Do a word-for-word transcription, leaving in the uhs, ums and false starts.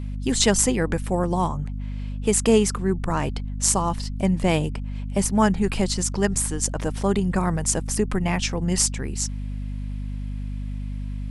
You shall see her before long." His gaze grew bright, soft, and vague, as one who catches glimpses of the floating garments of supernatural mysteries.